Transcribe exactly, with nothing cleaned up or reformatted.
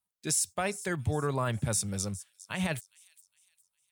Despite their borderline pessimism, I had